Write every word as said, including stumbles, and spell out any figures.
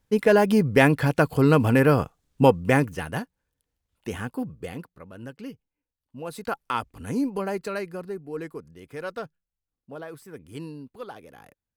का लागि ब्याङ्क खाता खोल्न भनेर म ब्याङ्क जाँदा त्यहाँको ब्याङ्क प्रबन्धकले मसित आफ्नै बढाइचढाइ गर्दै बोलेको देखेर त मलाई उसित घिन पो लागेर आयो।